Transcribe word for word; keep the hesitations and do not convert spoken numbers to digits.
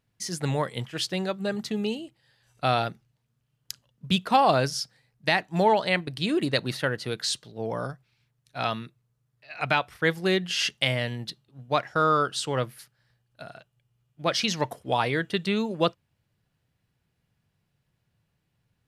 is the more interesting of them to me, uh, because that moral ambiguity that we started to explore um, about privilege and what her sort of uh, what she's required to do, what